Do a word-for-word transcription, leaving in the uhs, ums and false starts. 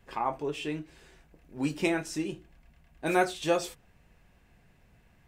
accomplishing, we can't see. And that's just